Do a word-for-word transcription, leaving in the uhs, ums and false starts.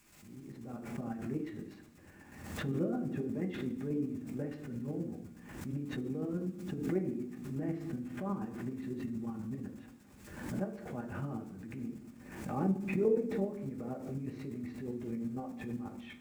is about five litres. To learn to eventually breathe less than normal, you need to learn to breathe less than five litres in one minute. Now that's quite hard at the beginning. Now I'm purely talking about when you're sitting still doing not too much.